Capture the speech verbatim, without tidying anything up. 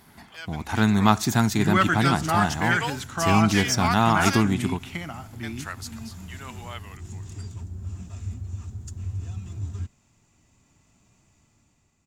뭐 다른 음악 시상식에 대한 비판이 많잖아요. 재형 기획사나 아이돌 위주로.